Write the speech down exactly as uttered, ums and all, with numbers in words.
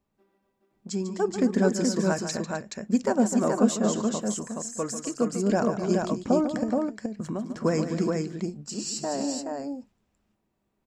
Dzień dobry, drodzy słuchacze. Witam Was Małgosia Żuchowska z Polskiego Biura Opieki Polker w Mount Waverly. Dzisiaj